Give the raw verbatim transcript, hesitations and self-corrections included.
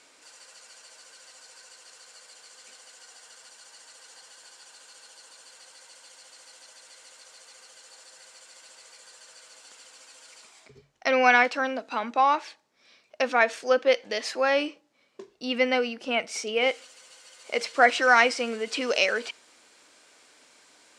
And when I turn the pump off, if I flip it this way, even though you can't see it, it's pressurizing the two air tanks.